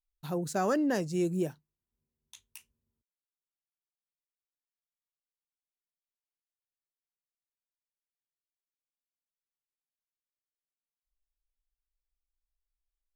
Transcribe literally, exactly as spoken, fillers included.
Hausawan Najeriya.